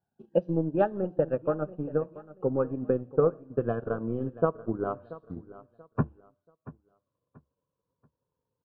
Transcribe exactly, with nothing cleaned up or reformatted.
Es mundialmente reconocido como el inventor de la herramienta Pulaski.